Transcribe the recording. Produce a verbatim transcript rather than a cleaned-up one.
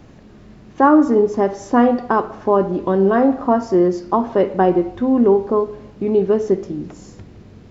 thousands have signed up for the online courses offered by the two local universities